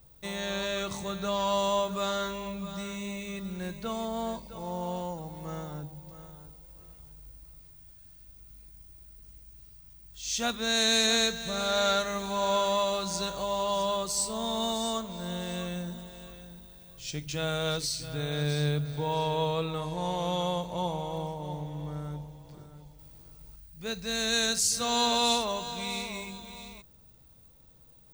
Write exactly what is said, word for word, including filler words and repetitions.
خداوندی ندا آمد، شب پرواز آسانه شکست بالها آمد. بده ساقی